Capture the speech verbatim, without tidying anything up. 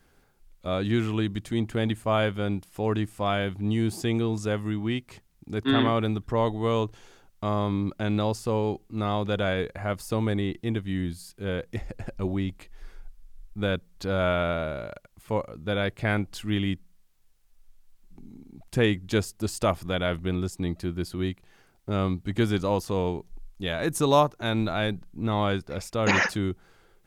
uh, usually between twenty-five and forty-five new singles every week that mm. come out in the prog world. Um, and also now that I have so many interviews uh, a week that uh, for that I can't really take just the stuff that I've been listening to this week, um, because it's also yeah it's a lot, and I now I, I started to